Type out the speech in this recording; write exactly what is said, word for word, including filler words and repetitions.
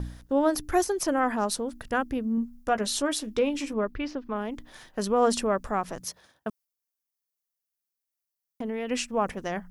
The woman's presence in our household could not be but a source of danger to our peace of mind, as well as to our profits. Henrietta should want her there.